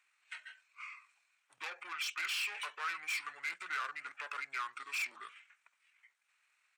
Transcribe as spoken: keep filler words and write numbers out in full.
Dopo il spesso appaiono sulle monete le armi del Papa regnante da sole.